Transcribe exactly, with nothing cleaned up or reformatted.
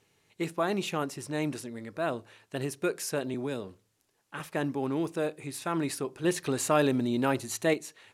If by any chance his name doesn't ring a bell, then his book certainly will. Afghan-born author whose family sought political asylum in the United States